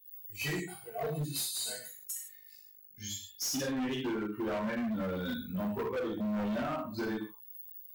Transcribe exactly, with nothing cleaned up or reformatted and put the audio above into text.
J'ai alors des cinq. Si la mairie de Plouermel euh, n'emploie pas les bons moyens, vous avez